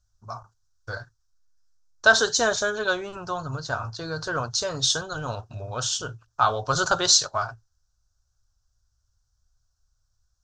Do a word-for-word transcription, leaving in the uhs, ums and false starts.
吧？对。但是健身这个运动怎么讲？这个这种健身的那种模式啊，我不是特别喜欢。